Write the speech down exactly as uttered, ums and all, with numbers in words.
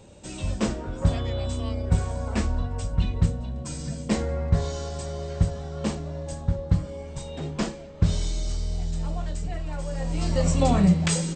This morning.